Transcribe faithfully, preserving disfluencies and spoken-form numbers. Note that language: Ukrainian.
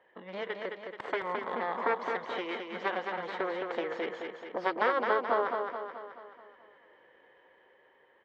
Вірити цим хлопцям, чи зараз вони чоловіки з одного боку